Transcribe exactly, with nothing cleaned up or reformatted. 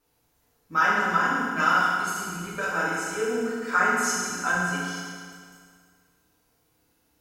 Meiner Meinung nach ist die Liberalisierung kein Ziel an sich.